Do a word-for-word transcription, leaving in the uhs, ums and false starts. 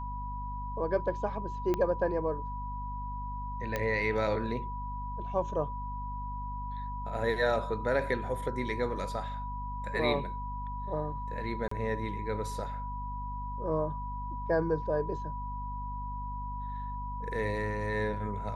هو اجابتك صح، بس في اجابه تانية برضه. اللي هي ايه بقى؟ قول لي. الحفره. هي خد بالك الحفرة دي الإجابة الأصح اه. تقريبا. اه. تقريبا هي دي الإجابة الصح. اه. كمل طيب، اسال. أه